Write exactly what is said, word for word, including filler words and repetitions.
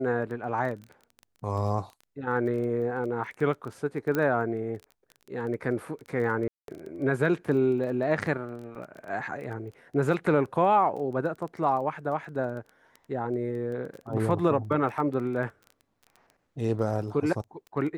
للألعاب. اه يعني انا احكي لك قصتي كده يعني. يعني كان فوق كان يعني نزلت ال- لاخر يعني نزلت للقاع وبدأت اطلع واحدة واحدة يعني. ايوه بفضل فاهم. ربنا الحمد لله. ايه بقى اللي كل حصل؟ كل